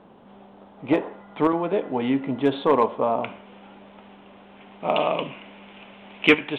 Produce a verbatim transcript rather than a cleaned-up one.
get through with it, where you can just sort of uh, uh, give it to